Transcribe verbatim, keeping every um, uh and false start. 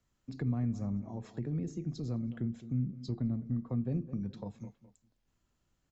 und gemeinsam auf regelmäßigen Zusammenkünften, sogenannten Konventen, getroffen.